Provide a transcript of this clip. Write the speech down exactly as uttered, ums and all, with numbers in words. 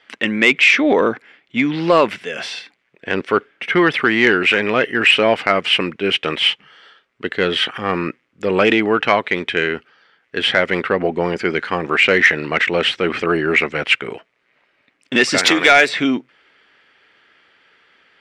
and make sure you love this. And for two or three years, and let yourself have some distance, because um, the lady we're talking to is having trouble going through the conversation, much less through three years of vet school. And this okay, is two honey. guys who